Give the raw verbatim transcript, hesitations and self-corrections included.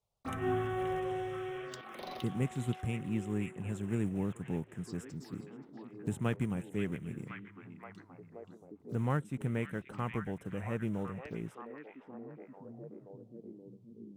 It mixes with paint easily and has a really workable consistency. This might be my favorite medium. The marks you can make are comparable to the heavy molding paste.